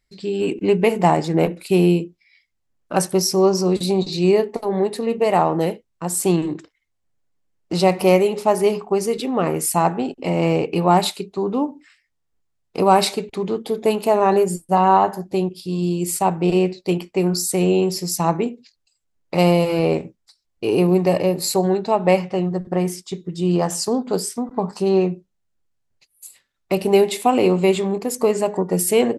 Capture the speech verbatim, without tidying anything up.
que liberdade, né? Porque as pessoas hoje em dia estão muito liberal, né? Assim, já querem fazer coisa demais, sabe? É, eu acho que tudo, eu acho que tudo tu tem que analisar, tu tem que saber, tu tem que ter um senso, sabe? É, eu ainda eu sou muito aberta ainda para esse tipo de assunto, assim, porque é que nem eu te falei, eu vejo muitas coisas acontecendo